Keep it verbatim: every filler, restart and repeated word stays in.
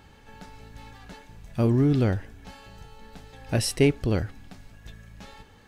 a ruler, a stapler,